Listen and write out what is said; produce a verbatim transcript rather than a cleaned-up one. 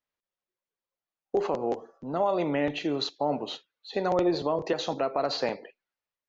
Por favor, não alimente os pombos, senão eles vão te assombrar para sempre.